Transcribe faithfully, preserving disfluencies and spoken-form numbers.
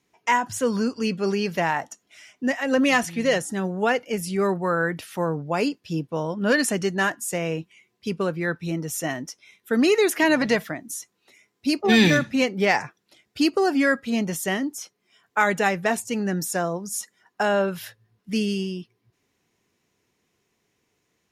Absolutely believe that. Let me ask you this. Now, what is your word for white people? Notice I did not say people of European descent. For me, there's kind of a difference. People mm. of European, yeah. People of European descent are divesting themselves of the